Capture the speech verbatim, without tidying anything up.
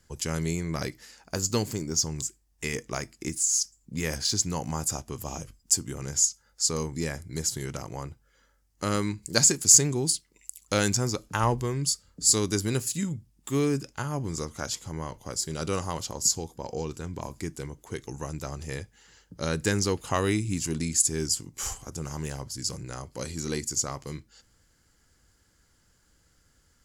Do you know what I mean? Like, I just don't think the song's it. Like, it's, yeah, it's just not my type of vibe, to be honest. So, yeah, missed me with that one. Um, that's it for singles. Uh, in terms of albums, so there's been a few good albums that have actually come out quite soon. I don't know how much I'll talk about all of them, but I'll give them a quick rundown here. Uh, Denzel Curry, he's released his, I don't know how many albums he's on now, but his latest album.